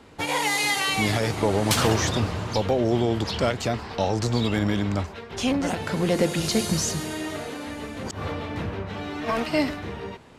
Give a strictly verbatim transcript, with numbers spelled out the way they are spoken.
Nihayet babama kavuştum. Baba oğul olduk derken aldın onu benim elimden. Kendini kabul edebilecek misin? Abi.